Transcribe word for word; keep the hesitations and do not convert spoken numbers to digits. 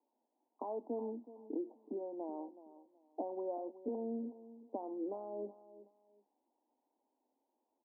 Autumn is here now, and we are seeing some nice